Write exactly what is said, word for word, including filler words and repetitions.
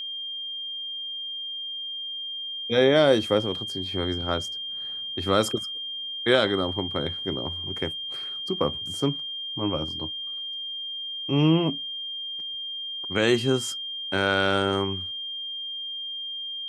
Ja, ja, ich weiß aber trotzdem nicht mehr, wie sie heißt. Ich weiß ganz. Ja, genau, Pompeii, genau. Okay. Super. Siehst du? Man weiß es noch. Hm, welches, ähm,